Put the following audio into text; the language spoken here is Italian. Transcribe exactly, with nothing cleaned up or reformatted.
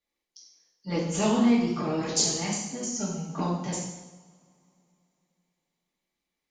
Le zone di color celeste sono in contesto